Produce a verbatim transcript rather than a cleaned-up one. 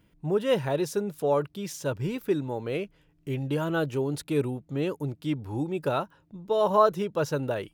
मुझे Harrison Ford की सभी फ़िल्मों में इंडियाना जोन्स के रूप में उनकी भूमिका बहुत ही पसंद आई।